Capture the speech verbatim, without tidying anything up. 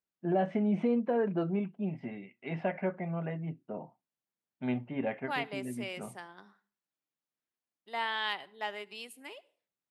La Cenicienta del dos mil quince, esa creo que no la he visto. Mentira, creo que ¿Cuál sí la he es visto. esa? ¿La, la de Disney?